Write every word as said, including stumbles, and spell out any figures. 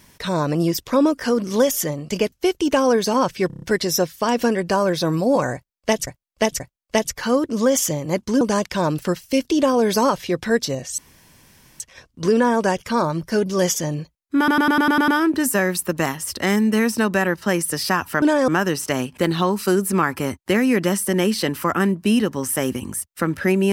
com and use promo code LISTEN to get fifty dollars off your purchase of five hundred dollars or more. That's, that's, that's code LISTEN at Blue Nile dot com for fifty dollars off your purchase. Blue Nile dot com, code LISTEN. Mom deserves the best, and there's no better place to shop for Mother's Day than Whole Foods Market. They're your destination for unbeatable savings, from premium